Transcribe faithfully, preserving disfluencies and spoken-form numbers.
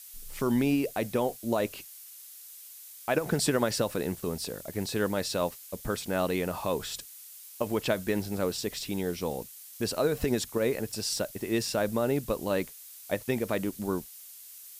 for me, I don't like, I don't consider myself an influencer. I consider myself a personality and a host, of which I've been since I was sixteen years old. This other thing is great, and it's a, it is side money, but like, I think if I do, were